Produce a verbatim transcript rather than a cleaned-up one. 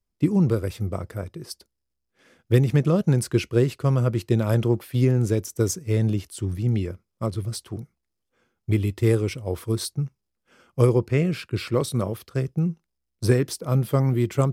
die Unberechenbarkeit ist. Wenn ich mit Leuten ins Gespräch komme, habe ich den Eindruck, vielen setzt das ähnlich zu wie mir. Also was tun? Militärisch aufrüsten? Europäisch geschlossen auftreten? Selbst anfangen, wie Trump